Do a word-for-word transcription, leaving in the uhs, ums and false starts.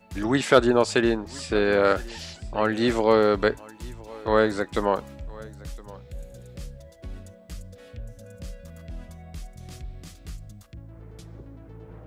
Louis-Ferdinand Céline, c'est euh, un livre... Euh, bah, ouais, exactement. Ouais, exactement.